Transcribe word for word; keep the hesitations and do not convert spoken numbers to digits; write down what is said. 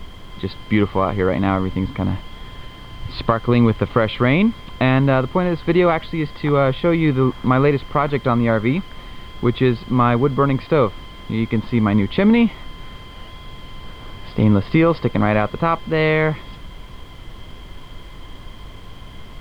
just beautiful out here right now. Everything's kind of sparkling with the fresh rain. And uh, the point of this video actually is to uh, show you the, my latest project on the R V, which is my wood-burning stove. Here you can see my new chimney. Stainless steel sticking right out the top there.